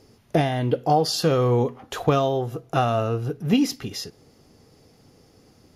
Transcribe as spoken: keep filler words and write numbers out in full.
and also twelve of these pieces.